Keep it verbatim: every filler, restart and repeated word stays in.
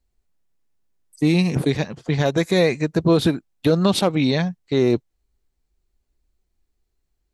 Sí, fija- fíjate que, ¿qué te puedo decir? Yo no sabía que